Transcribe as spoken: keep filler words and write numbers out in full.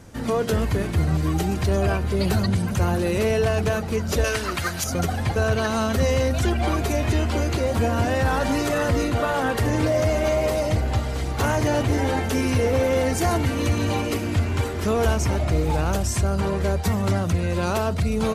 होठों पे उंगली चढ़ा के हम ताले लगा के चल सुन तराने चुपके चुपके गाए आधी आधी बात ले आजा दिल की ये ज़मीं थोड़ा सा तेरा सा होगा थोड़ा मेरा भी हो